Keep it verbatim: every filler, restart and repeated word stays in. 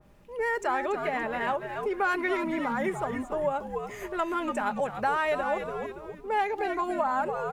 แม่จ๋าก็แก่แล้วที่บ้านก็ยังมีหมาอีกสองตัวลำพังจ๋าอดได้แล้วแม่ก็เป็นเบาหวาน